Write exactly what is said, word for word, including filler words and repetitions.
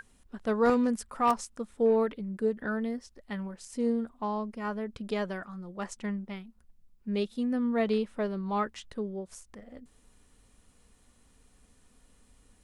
But the Romans crossed the ford in good earnest, and were soon all gathered together on the western bank, making them ready for the march to Wulfstead.